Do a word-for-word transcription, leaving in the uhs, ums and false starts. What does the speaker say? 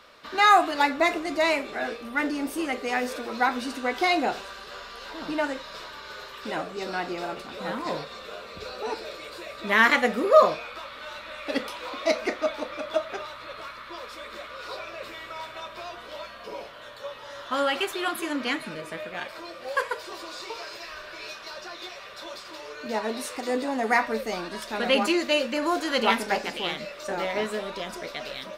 No, but like back in the day, Run D M C, like they used to, rappers used to wear Kangol. Oh. You know the. No, you have no idea what I'm talking about. No. Okay. Now I have to Google. Oh, I guess we don't see them dancing this. I forgot. Yeah, they're just they're doing the rapper thing, just kind but of. But they walk, do they they will do the dance break at the end. So there is a dance break at the end.